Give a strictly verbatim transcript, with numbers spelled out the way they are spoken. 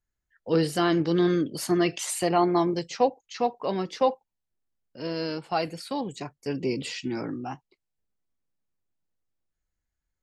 O yüzden bunun sana kişisel anlamda çok çok ama çok e, faydası olacaktır diye düşünüyorum ben.